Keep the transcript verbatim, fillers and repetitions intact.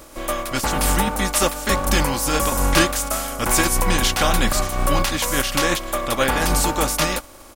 Wirst zum Freebeat zerfickt, den du selber pickst. Erzählst mir, ich kann nix und ich wär schlecht, dabei rennt sogar Snee